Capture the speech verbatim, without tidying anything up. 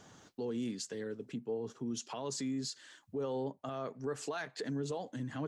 employees. They are the people whose policies will uh, reflect and result in how much